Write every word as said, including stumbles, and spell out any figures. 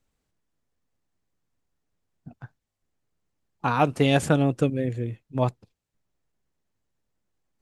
Ah, não tem essa não também, velho. Moto.